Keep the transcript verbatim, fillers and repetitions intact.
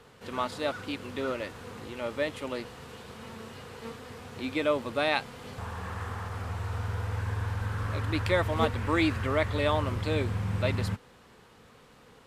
To myself, keep them doing it. You know, eventually you get over that. You have to be careful not to breathe directly on them too. They just